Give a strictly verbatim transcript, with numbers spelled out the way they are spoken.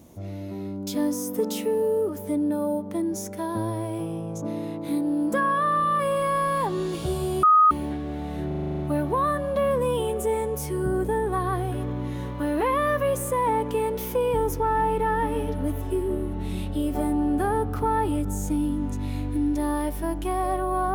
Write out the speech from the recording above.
Just the truth in open skies, and I am here, where wonder leans into the light, where every second feels wide-eyed with you. Even the quiet sings, and I forget what